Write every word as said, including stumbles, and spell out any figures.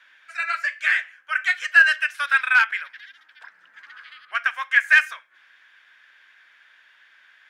No sé qué. ¿Por qué quitas el texto tan rápido? What the fuck es eso?